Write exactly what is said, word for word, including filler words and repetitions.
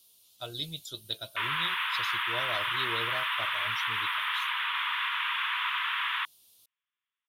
El límit sud de Catalunya se situava al riu Ebre per raons militars.